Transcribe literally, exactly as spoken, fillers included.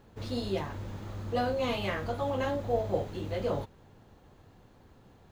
ทีอ่ะแล้วไงอ่ะก็ต้องมานั่งโกหกอีกแล้วเดี๋ยว